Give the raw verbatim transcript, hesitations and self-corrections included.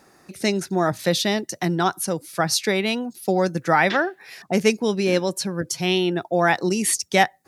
make things more efficient and not so frustrating for the driver, I think we'll be able to retain or at least get